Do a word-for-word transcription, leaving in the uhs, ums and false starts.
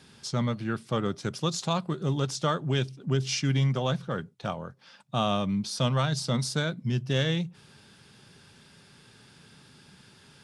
some of your photo tips. Let's talk. Uh, let's start with with shooting the lifeguard tower. Um, sunrise, sunset, midday.